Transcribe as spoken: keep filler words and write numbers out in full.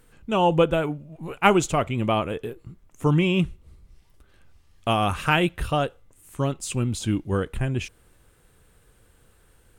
No, but that, I was talking about it. For me, a high cut front swimsuit where it kind of